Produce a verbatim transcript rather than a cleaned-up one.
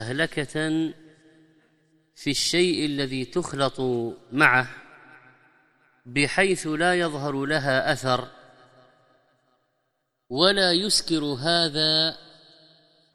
مهلكة في الشيء الذي تخلط معه بحيث لا يظهر لها أثر ولا يسكر هذا